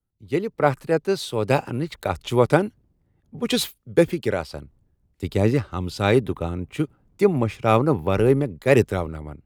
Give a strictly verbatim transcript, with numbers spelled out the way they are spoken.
ییٚلہ پرٛیتھ ریتہٕ سوداہ اننٕچ کتھ چھےٚ وۄتھان، بہٕ چھس بے فکر آسان تکیاز ہمسایہ دکان چھ تم مٔشراونہٕ ورٲے مےٚ گرِ ترٛاوناوان۔